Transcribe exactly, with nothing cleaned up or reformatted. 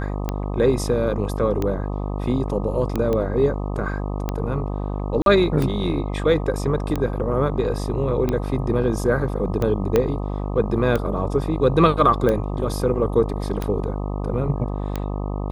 ليس المستوى الواعي، في طبقات لا واعية تحت. تمام. والله في شوية تقسيمات كده العلماء بيقسموها، يقول لك في الدماغ الزاحف أو الدماغ البدائي، والدماغ العاطفي، والدماغ العقلاني اللي هو السيربرال كورتكس اللي فوق ده. تمام.